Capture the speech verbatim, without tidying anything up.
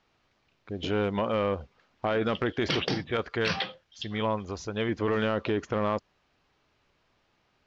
Keďže uh, aj napriek tej stoštyridsiatke si Milan zase nevytvoril nejaký extra nástroj.